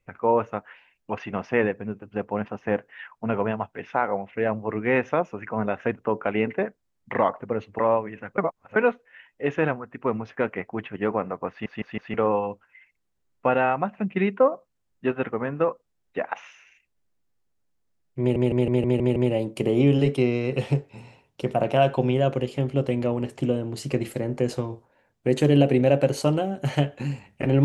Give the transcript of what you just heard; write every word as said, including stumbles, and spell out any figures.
esas cosas. O si no sé, depende, te, te pones a hacer una comida más pesada, como freír hamburguesas, así con el aceite todo caliente, rock, te pones un rock y esas cosas. Más o menos ese es el tipo de música que escucho yo cuando cocino. Sí, sí, sí, pero para más tranquilito, yo te recomiendo jazz. Mira, mira, mira, mira, mira, mira, mira, increíble que, que para cada comida, por ejemplo, tenga un estilo de música diferente. Eso, de hecho, eres la primera persona en el